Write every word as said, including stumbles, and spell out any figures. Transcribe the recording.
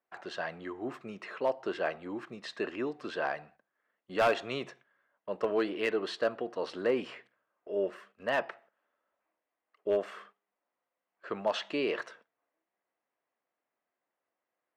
te zijn. Je hoeft niet glad te zijn. Je hoeft niet steriel te zijn. Juist niet, want dan word je eerder bestempeld als leeg of nep of gemaskeerd.